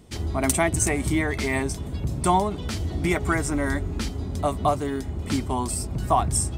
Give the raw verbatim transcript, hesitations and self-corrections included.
What I'm trying to say here is don't be a prisoner of other people's thoughts.